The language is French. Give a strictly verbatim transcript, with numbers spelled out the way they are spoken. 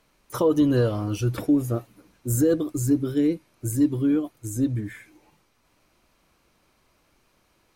Extraordinaire, je trouve. Zèbre, zébré, zébrure, zébu.